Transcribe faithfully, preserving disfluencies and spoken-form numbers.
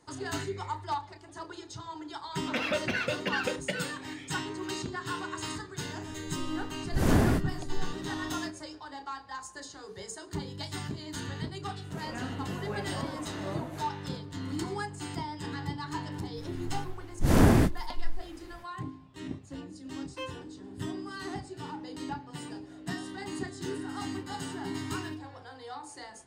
Girls, you got a block, I can tell by your charm and your arm. Talking to me, she the have a Serena, Tina, Jennifer Lopez, and then I gotta take all their bad ass to showbiz. Okay, get your kids, but then they got your friends, and I'm flipping it in, you got it. You went to send, and then I had to pay. If you ever with this, you better get paid, you know why? Take too much to touch her. From my head, she got a baby that buster. Best friend said she used to up with Buster. I don't care what none of y'all says.